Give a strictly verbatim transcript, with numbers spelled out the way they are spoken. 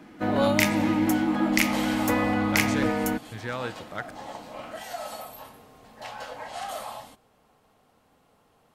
Takže žiaľ je to takto.